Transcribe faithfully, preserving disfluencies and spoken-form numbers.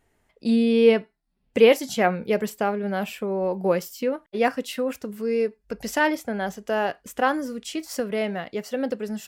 И прежде чем я представлю нашу гостью, я хочу, чтобы вы подписались на нас. Это странно звучит все время, я все время это произношу